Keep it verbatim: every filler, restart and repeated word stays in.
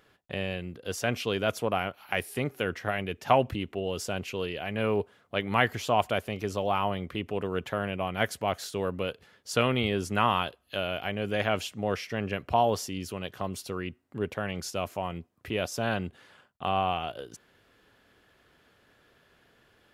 And essentially, that's what I, I think they're trying to tell people, essentially. I know, like, Microsoft, I think, is allowing people to return it on Xbox Store, but Sony is not. Uh, I know they have more stringent policies when it comes to re- returning stuff on P S N. Uh,